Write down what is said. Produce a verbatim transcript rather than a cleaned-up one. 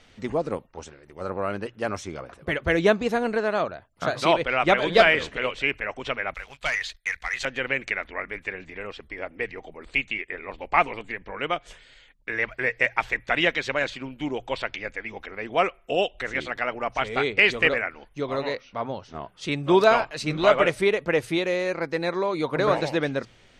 veinticuatro, pues el veinticuatro probablemente ya no siga Benzema. Pero, pero ya empiezan a enredar ahora. O sea, no, sí, pero la ya, pregunta ya, es, pero sí, pero escúchame, la pregunta es, el Paris Saint-Germain, que naturalmente en el dinero se pida en medio, como el City, los dopados no tienen problema, le, le, aceptaría que se vaya sin un duro, cosa que ya te digo que le da igual, o querría sí, sacar alguna pasta sí, este yo creo, verano. Yo creo vamos. que, vamos, no. sin duda, no, no, sin duda vale, prefiere, prefiere retenerlo, yo creo, no, antes de vender.